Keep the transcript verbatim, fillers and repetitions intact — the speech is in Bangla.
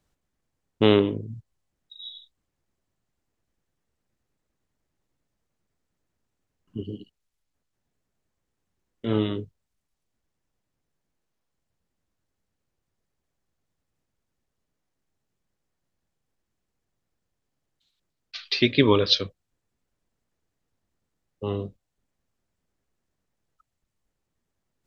হুম। হুম। হুম। ঠিকই বলেছো। হুম।